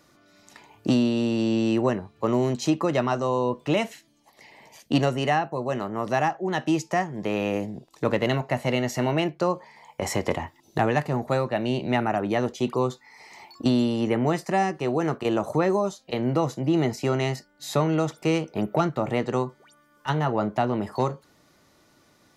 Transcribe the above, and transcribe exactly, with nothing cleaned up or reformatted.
Y bueno, con un chico llamado Clef, y nos dirá, pues bueno, nos dará una pista de lo que tenemos que hacer en ese momento, etcétera. La verdad es que es un juego que a mí me ha maravillado, chicos, y demuestra que bueno, que los juegos en dos dimensiones son los que, en cuanto a retro, han aguantado mejor